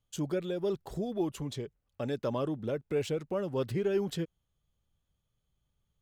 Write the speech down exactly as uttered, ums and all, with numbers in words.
Sugar level ખૂબ ઓછું છે અને તમારું બ્લડ પ્રેશર પણ વધી રહ્યું છે.